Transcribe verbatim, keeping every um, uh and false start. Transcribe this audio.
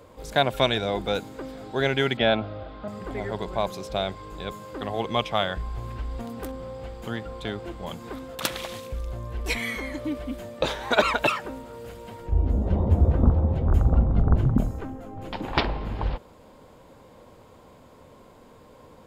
It's kind of funny though, but we're gonna do it again. I hope it pops this time. Yep, we're gonna hold it much higher. Three, two, one.